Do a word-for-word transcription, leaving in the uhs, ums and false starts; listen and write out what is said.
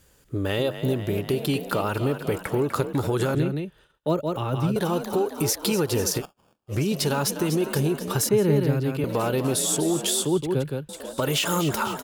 मैं अपने बेटे की कार में पेट्रोल खत्म हो जाने और आधी रात को इसकी वजह से बीच रास्ते में कहीं फंसे रह जाने के बारे में सोच सोच कर परेशान था।